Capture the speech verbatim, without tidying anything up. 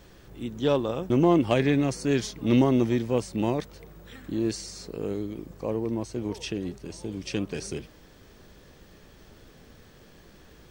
Իդեալը, նման հայրենասեր, նման նվիրված մարդ ես կարող եմ ասել, որ չէի տեսել ու չեմ տեսել։